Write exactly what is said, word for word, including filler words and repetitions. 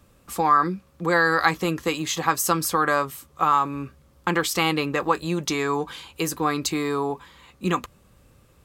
form where I think that you should have some sort of um, understanding that what you do is going to, you know,